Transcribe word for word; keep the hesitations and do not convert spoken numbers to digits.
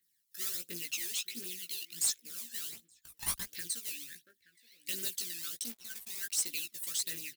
grew up in the Jewish community in Squirrel Hill, Pennsylvania, and lived in the melting pot of New York City before spending a